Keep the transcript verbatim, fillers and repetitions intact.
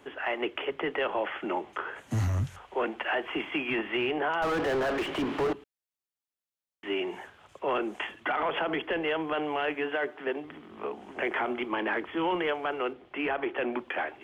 Das ist eine Kette der Hoffnung. Mhm. Und als ich sie gesehen habe, dann habe ich die bunt gesehen. Und daraus habe ich dann irgendwann mal gesagt, wenn, dann kam die meine Aktion irgendwann und die habe ich dann Mutperlen.